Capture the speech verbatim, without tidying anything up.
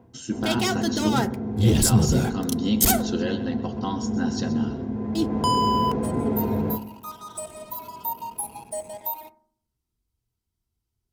super satisfaisant. Yes, mother. Comme bien culturel d'importance nationale.